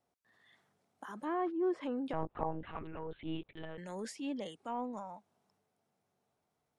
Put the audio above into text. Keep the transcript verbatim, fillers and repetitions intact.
爸爸邀請咗鋼琴老師梁老師嚟幫我